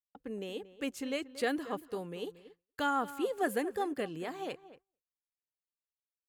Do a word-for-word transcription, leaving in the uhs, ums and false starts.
نے پچھلے چند ہفتوں میں کافی وزن کم کر لیا ہے۔